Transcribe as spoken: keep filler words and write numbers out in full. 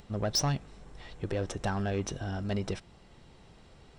on the website. You'll be able to download uh, many different